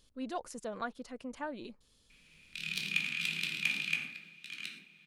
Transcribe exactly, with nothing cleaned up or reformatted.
We doctors don't like it, I can tell you.